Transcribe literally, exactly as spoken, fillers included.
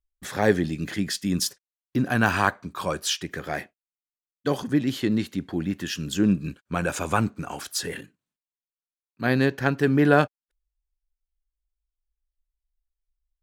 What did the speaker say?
freiwilligen Kriegsdienst in einer Hakenkreuzstickerei. Doch will ich hier nicht die politischen Sünden meiner Verwandten aufzählen. Meine Tante Miller